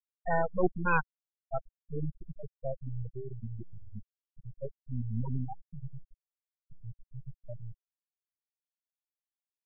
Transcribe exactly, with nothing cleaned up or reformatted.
uh, boven na dat in de wedstrijd in de wereld in de nominatie